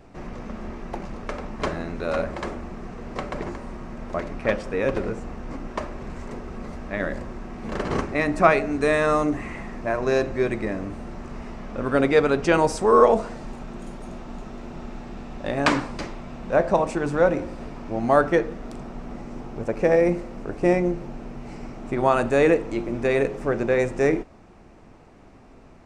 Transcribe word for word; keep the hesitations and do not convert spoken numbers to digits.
And uh, if I can catch the edge of this. There we go. And tighten down that lid good again. Then we're going to give it a gentle swirl. And that culture is ready. We'll mark it with a K for king. If you want to date it, you can date it for today's date.